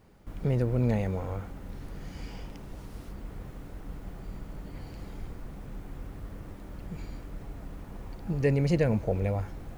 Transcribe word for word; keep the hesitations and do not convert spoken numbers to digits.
ไม่รู้พูดไงอะหมอเดือนนี้ไม่ใช่เดือนของผมเลยวะ